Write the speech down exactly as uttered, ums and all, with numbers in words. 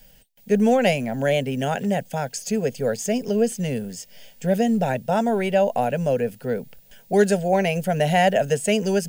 Good morning, I'm Randy Naughton at Fox two with your Saint Louis news, driven by Bomarito Automotive Group. Words of warning from the head of the Saint Louis